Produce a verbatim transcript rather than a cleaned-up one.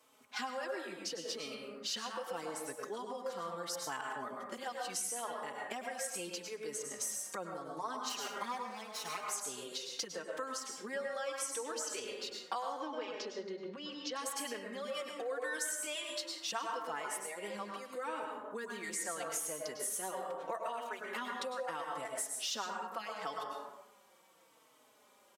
However you cha-ching, Shopify is the global commerce platform that helps you sell at every stage of your business, from the launch your online shop stage to the first real-life store stage, all the way to the did we just hit a million orders stage. Shopify is there to help you grow. Whether you're selling scented soap or offering outdoor outfits, Shopify helps.